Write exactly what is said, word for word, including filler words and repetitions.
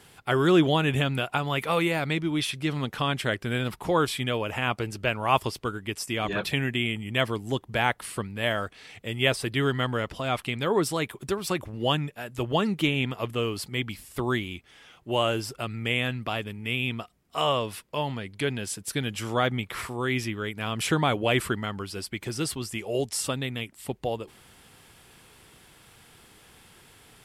I really wanted him to, I'm like, oh yeah, maybe we should give him a contract. And then of course, you know what happens. Ben Roethlisberger gets the opportunity yep. and you never look back from there. And yes, I do remember a playoff game. There was like, there was like one, uh, the one game of those, maybe three, was a man by the name of, oh my goodness, it's going to drive me crazy right now. I'm sure my wife remembers this because this was the old Sunday Night Football that